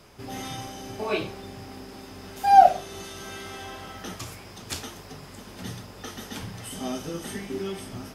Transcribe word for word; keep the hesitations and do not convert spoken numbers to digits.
Oi. Father, freedom,